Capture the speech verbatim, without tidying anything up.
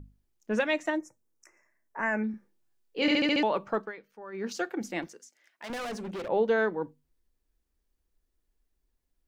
Does that make sense? Um, it is appropriate for your circumstances. I know as we get older, we're